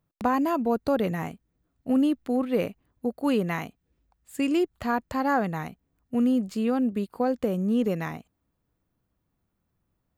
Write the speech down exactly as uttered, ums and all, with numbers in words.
ᱵᱟᱱᱟ ᱵᱚᱛᱚᱨ ᱮᱱᱟᱭ ᱾ ᱩᱱᱤ ᱯᱩᱨ ᱨᱮ ᱩᱠᱩ ᱮᱱᱟᱭ ᱾ ᱥᱤᱞᱤᱯ ᱛᱷᱟᱨ ᱛᱷᱟᱨᱟᱣ ᱮᱱᱟᱭ ᱾ ᱩᱱᱤ ᱡᱤᱭᱚᱱ ᱵᱤᱠᱚᱞ ᱛᱮ ᱧᱤᱨ ᱮᱱᱟᱭ ᱾